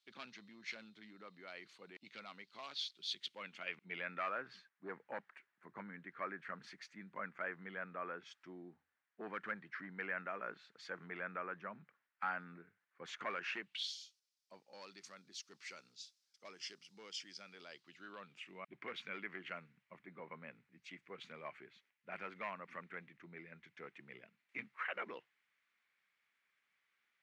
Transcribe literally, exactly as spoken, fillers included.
the contribution to U W I for the economic cost to six point five million dollars. We have upped for community college from sixteen point five million dollars to over twenty-three million dollars, a seven million dollars jump. And for scholarships of all different descriptions, scholarships, bursaries, and the like, which we run through the personnel division of the government, the chief personnel office, that has gone up from twenty-two million to thirty million. Incredible.